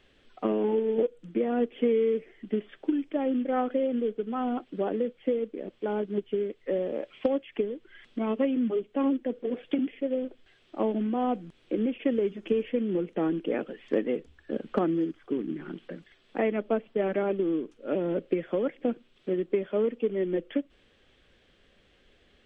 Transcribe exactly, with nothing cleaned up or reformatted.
او بیا چې د سکول ټایم راغی نو زما والد چې بیا پلان چې فوج کې هغه ملتان ته پوسټینګ شو او ما انیشل ایجوکیشن ملتان کې اغوسته ده کانوینټ سکول نه هلته اینا پس بیا رالو پیښور ته د پیښور کې مې میټریک